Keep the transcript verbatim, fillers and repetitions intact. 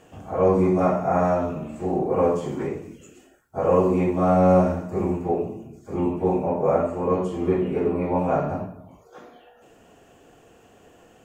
Rohima anfu rajulin. Rohima gerumpung gerumpung apa anfu rajulin ilungi wong lanang.